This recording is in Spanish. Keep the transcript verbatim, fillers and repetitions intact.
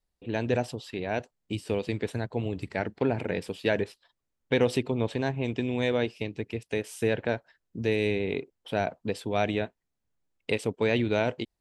aíslan de la sociedad y solo se empiezan a comunicar por las redes sociales. Pero si conocen a gente nueva y gente que esté cerca de, o sea, de su área, eso puede ayudar